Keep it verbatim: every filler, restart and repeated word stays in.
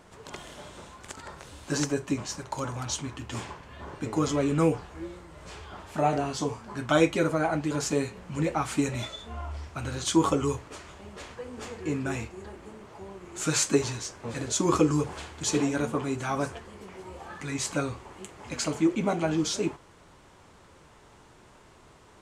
This is the things that God wants me to do. Because why you know, Frada so, the baie keer van die auntie gesê, moenie afvee nie, want dit het so geloop in my first stages. Het het so geloop, toe sê die Here vir my, David, bly stil, ek sal vir jou iemand laat jou sê.